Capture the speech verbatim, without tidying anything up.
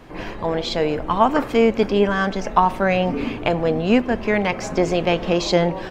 I want to show you all the food the D Lounge is offering, and when you book your next Disney vacation,